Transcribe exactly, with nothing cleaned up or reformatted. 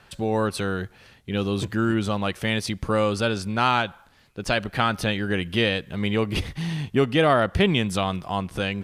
sports or, you know, those gurus on like Fantasy Pros. That is not the type of content you're going to get. I mean, you'll get, you'll get our opinions on, on things.